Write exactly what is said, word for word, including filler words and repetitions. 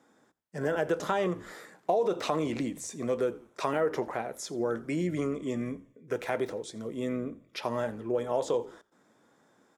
And then at the time, all the Tang elites, you know, the Tang aristocrats were living in the capitals, you know, in Chang'an, Luoyang, also